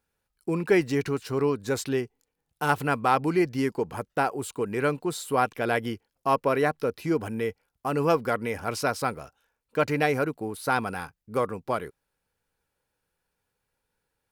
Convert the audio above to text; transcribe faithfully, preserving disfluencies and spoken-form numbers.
उनकै जेठो छोरो जसले आफ्ना बाबुले दिएको भत्ता उसको निरङ्कुश स्वादका लागि अपर्याप्त थियो भन्ने अनुभव गर्ने हर्षासँग कठिनाइहरूको सामना गर्नुपऱ्यो।